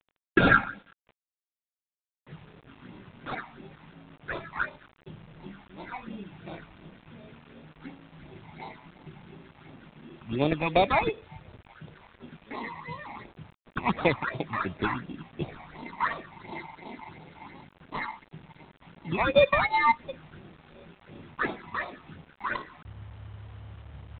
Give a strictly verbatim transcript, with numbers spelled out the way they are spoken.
You want to go bye-bye? You want to go bye-bye?